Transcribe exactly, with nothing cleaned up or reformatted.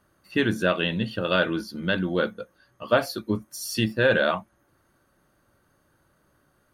Tirza-inek ɣer uzemmal web ɣas ur tettsit ara.